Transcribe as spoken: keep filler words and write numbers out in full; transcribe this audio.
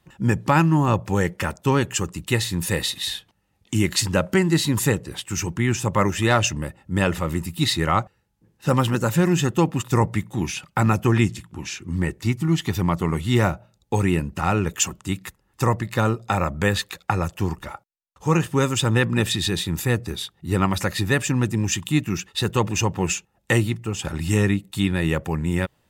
με πάνω από εκατό εξωτικές συνθέσεις. Οι εξήντα πέντε συνθέτες, τους οποίους θα παρουσιάσουμε με αλφαβητική σειρά, θα μας μεταφέρουν σε τόπους τροπικούς, ανατολίτικους, με τίτλους και θεματολογία Oriental, Exotique, Tropical, Arabesque, αλλά Τούρκα. Χώρες που έδωσαν έμπνευση σε συνθέτες για να μας ταξιδέψουν με τη μουσική τους σε τόπους όπως Αίγυπτος, Αλγέρι, Κίνα, Ιαπωνία,